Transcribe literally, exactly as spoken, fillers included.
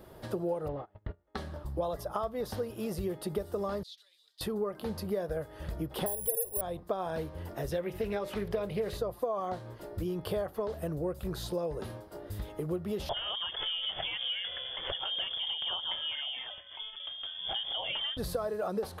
the water line. While it's obviously easier to get the line straight with two working together, you can get it right by, as everything else we've done here so far, being careful and working slowly. It would be a sh- decided on this